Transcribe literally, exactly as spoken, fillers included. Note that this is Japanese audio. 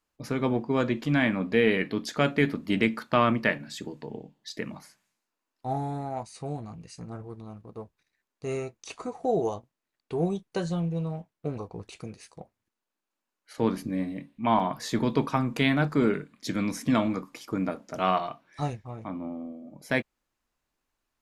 それが僕はできないので、どっちかっていうとディレクターみたいな仕事をしてます。ああ、そうなんですね。なるほど、なるほど。で、聞く方はどういったジャンルの音楽を聞くんですか？そうですね。まあ仕事関係なく自分の好きな音楽聴くんだったら、はいはい。あの最